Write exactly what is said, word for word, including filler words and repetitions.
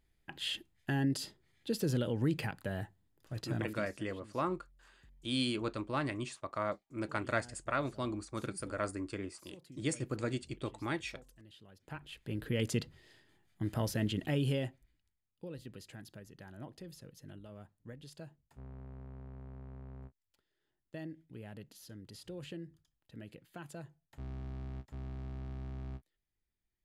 And just as a little recap there, напрягает левый фланг, и в этом плане они сейчас пока на контрасте с правым флангом смотрятся гораздо интереснее. Если подводить итог матча, on Pulse Engine A here, all I did was transpose it down an octave, so it's in a lower register. Then we added some distortion to make it fatter.